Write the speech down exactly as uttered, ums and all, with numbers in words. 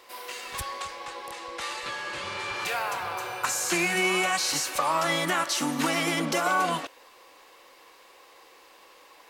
I see the ashes falling out your window.